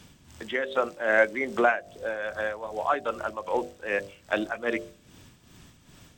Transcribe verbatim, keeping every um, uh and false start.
جيسون جرينبلات وأيضا المبعوث الأمريكي